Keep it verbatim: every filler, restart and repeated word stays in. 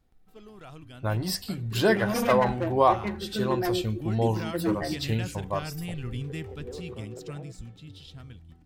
Na niskich brzegach stała mgła, ścieląca się ku morzu coraz cieńszą warstwą.